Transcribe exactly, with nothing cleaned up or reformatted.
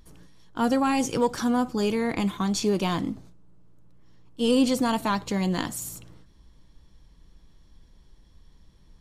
Otherwise, it will come up later and haunt you again. Age is not a factor in this.